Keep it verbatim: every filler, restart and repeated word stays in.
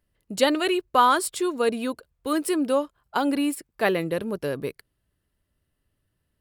جَنؤری پانٛژھ چھُ ؤرۍ یُک پٲنٛژِم دۄہ اَنگریزی کیلنڈر مُطٲبِق۔